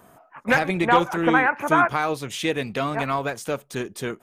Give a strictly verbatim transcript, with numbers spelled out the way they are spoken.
now, having to now, go through through that? piles of shit and dung yeah. and all that stuff to to